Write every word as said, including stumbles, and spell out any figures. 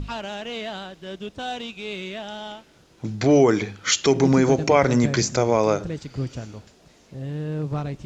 Боль, чтобы моего парня не приставало.